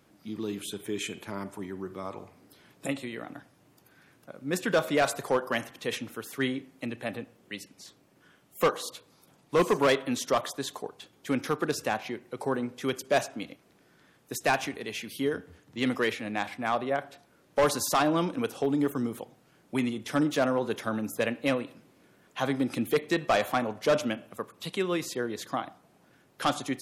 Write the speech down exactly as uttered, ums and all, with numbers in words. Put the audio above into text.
you leave sufficient time for your rebuttal. Thank you, Your Honor. Uh, Mister Duffy asked the court grant the petition for three independent reasons. First, Loper-Bright instructs this court to interpret a statute according to its best meaning. The statute at issue here, the Immigration and Nationality Act, bars asylum and withholding of removal when the Attorney General determines that an alien, having been convicted by a final judgment of a particularly serious crime, constitutes